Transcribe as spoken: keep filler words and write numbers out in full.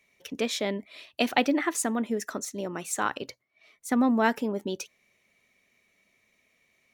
condition if I didn't have someone who was constantly on my side, someone working with me to